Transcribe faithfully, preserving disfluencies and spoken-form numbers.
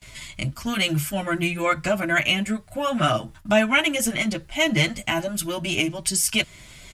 including former New York Governor Andrew Cuomo. By running as an independent, Adams will be able to skip